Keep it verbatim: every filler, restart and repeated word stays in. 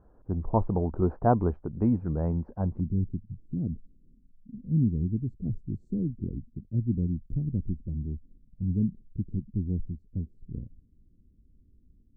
It's impossible to establish that these remains antedated the flood. Anyway, the disgust was so great that everybody tied up his bundle and went to take the waters elsewhere.